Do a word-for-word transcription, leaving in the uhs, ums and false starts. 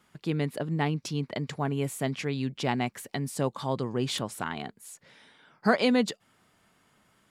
documents of nineteenth and twentieth century eugenics and so-called racial science. Her image